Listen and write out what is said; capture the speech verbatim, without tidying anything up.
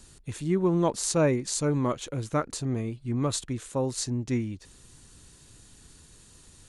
If you will not say so much as that to me, you must be false indeed.